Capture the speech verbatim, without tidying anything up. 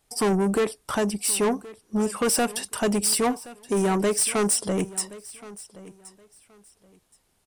sont Google Traduction, Microsoft Traduction et Yandex Translate.